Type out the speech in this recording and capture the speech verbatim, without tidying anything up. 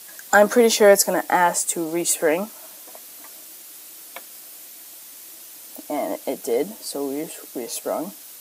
I'm pretty sure it's going to ask to respring. And it did, so we resprung.